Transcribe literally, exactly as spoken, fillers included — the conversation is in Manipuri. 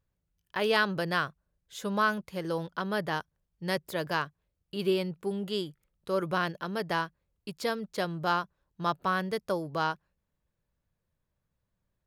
ꯑꯌꯥꯝꯕꯅ ꯁꯨꯃꯥꯡ ꯊꯦꯂꯣꯡ ꯑꯃꯗ ꯅꯠꯇ꯭ꯔꯒ ꯏꯔꯦꯟꯄꯨꯡꯒꯤ ꯇꯣꯔꯕꯥꯟ ꯑꯃꯗ ꯏꯆꯝ ꯆꯝꯕ ꯃꯄꯥꯟꯗ ꯇꯧꯕ